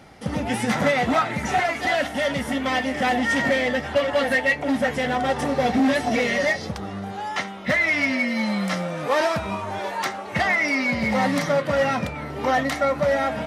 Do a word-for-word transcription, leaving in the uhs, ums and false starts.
This is bad. Rocket stages. Hennessy mali tali chipele. Tokoze ngekuza tena mathuba kulengene. Hey. What up? Hey. Mali soko ya. Mali soko ya.